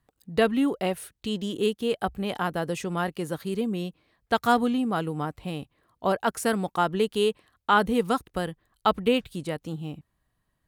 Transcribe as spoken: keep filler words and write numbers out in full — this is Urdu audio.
W F T D A کے اپنے اعداد و شمار کے ذخیرے میں تقابلی معلومات ہیں اور اکثر مقابلے کے آدھے وقت پر اپ ڈیٹ کی جاتی ہیں۔